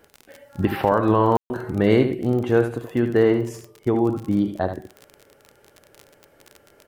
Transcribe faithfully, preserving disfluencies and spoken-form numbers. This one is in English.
Before long, maybe in just a few days, he would be at it.